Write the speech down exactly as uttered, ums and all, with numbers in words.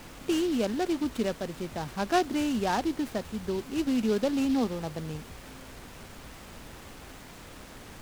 Tea ಎಲ್ಲರಿಗೂ ಚಿರಪರಿಚಿತ. ಹಾಗಾದ್ರೆ ಯಾರಿದು ಸತ್ತಿದ್ದು ಈ ವಿಡಿಯೋದಲ್ಲಿ ನೋಡೋಣ ಬನ್ನಿ.